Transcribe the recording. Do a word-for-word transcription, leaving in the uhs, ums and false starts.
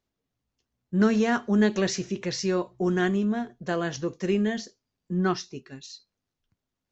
No hi ha una classificació unànime de les doctrines gnòstiques.